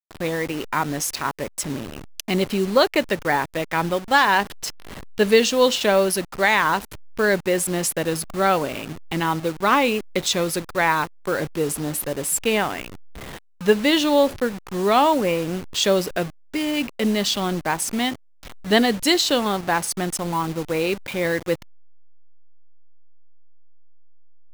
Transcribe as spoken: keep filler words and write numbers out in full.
clarity on this topic to me. And if you look at the graphic on the left, the visual shows a graph for a business that is growing, and on the right, it shows a graph for a business that is scaling. The visual for growing shows a big initial investment, then additional investments along the way paired with